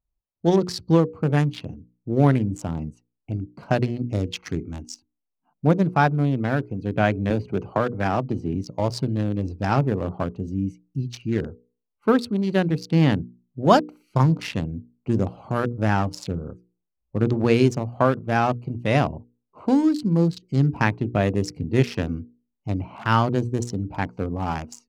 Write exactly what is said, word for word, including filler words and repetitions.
We'll explore prevention, warning signs, and cutting edge treatments. More than five million Americans are diagnosed with heart valve disease, also known as valvular heart disease, each year. First, we need to understand what function do the heart valves serve? What are the ways a heart valve can fail? Who's most impacted by this condition, and how does this impact their lives?